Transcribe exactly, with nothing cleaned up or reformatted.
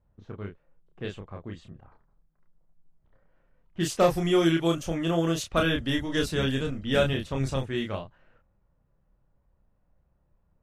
모습을 계속하고 있습니다. 기시다 후미오 일본 총리는 오는 십팔 일 미국에서 열리는 미한일 정상회의가